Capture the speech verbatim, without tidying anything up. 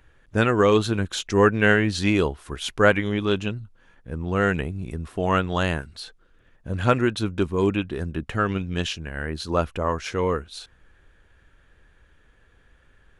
Then arose an extraordinary zeal for spreading religion and learning in foreign lands, and hundreds of devoted and determined missionaries left our shores.